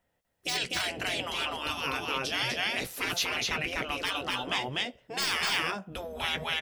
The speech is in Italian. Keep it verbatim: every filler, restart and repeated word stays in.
Il che treno a Nuovo Adige è facile capirlo dal nome, ne ha due.